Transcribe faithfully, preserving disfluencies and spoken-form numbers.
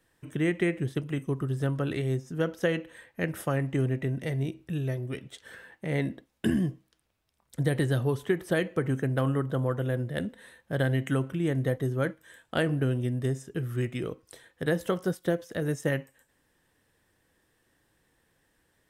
To create it, you simply go to Resemble A I's website and fine tune it in any language. And that is a hosted site, but you can download the model and then run it locally, and that is what I'm doing in this video. The rest of the steps, as I said,